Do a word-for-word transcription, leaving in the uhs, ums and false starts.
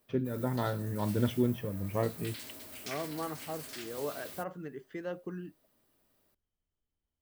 شيلني قال لها احنا ما عندناش ونش ولا مش عارف ايه. اه بمعنى حرفي. هو تعرف ان الافيه ده كل